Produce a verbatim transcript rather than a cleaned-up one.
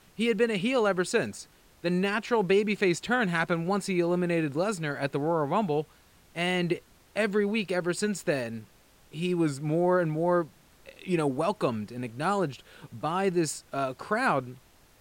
He had been a heel ever since. The natural babyface turn happened once he eliminated Lesnar at the Royal Rumble, and every week ever since then, he was more and more, you know, welcomed and acknowledged by this uh, crowd